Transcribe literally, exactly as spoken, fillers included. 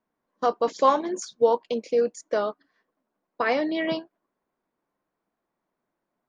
Her performance work includes the pioneering